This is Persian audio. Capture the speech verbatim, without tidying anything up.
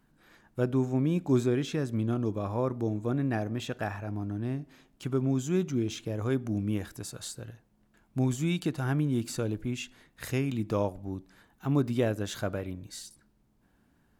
و دومی گزارشی از مینا نوبهار به عنوان نرمش قهرمانانه که به موضوع جویشگرهای بومی اختصاص داره. موضوعی که تا همین یک سال پیش خیلی داغ بود اما دیگه ازش خبری نیست.